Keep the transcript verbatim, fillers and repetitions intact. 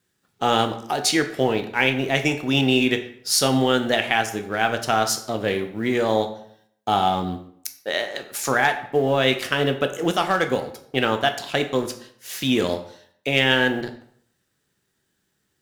Um, uh, to your point, I ne- I think we need someone that has the gravitas of a real um, eh, frat boy kind of, but with a heart of gold. You know that type of feel. And